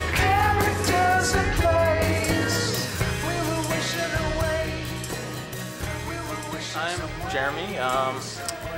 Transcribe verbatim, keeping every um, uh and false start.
Characters and plays, we were wishing away. We were wishing I'm Jeremy. Um,